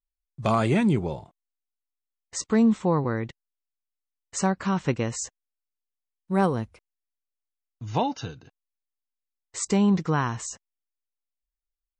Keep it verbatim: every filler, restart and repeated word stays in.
Biannual. Spring forward. Sarcophagus. Relic. Vaulted. Stained glass.